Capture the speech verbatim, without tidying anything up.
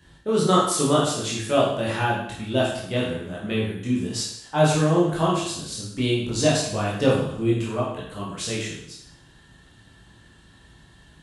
It was not so much that she felt they had to be left together that made her do this, as her own consciousness of being possessed by a devil who interrupted conversations.